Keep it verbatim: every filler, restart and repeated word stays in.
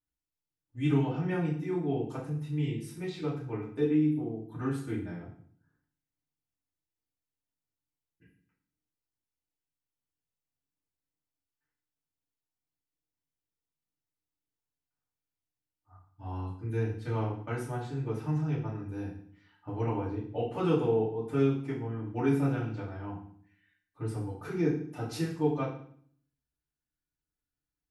위로 한 명이 띄우고 같은 팀이 스매시 같은 걸로 때리고 그럴 수도 있나요? 아, 근데 제가 말씀하시는 거 상상해 봤는데, 아, 뭐라고 하지? 엎어져도 어떻게 보면 모래사장이잖아요. 그래서 뭐 크게 다칠 것 같,